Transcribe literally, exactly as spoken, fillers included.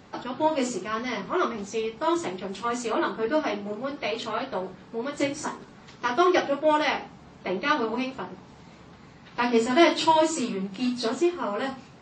咗波嘅時間咧，可能平時當成場賽事，可能佢都係悶悶地坐喺度，冇乜精神。但當入咗波咧，突然間佢好興奮。但其實咧，賽事完結咗之後咧，